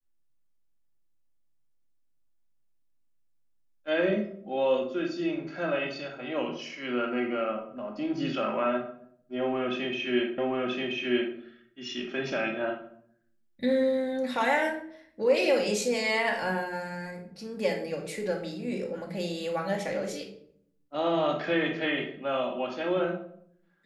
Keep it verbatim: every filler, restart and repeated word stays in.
哎，我最近看了一些很有趣的那个脑筋急转弯，你有没有兴趣？有没有兴趣一起分享一下？嗯，好呀，我也有一些呃经典有趣的谜语，我们可以玩个小游戏。啊，可以可以，那我先问。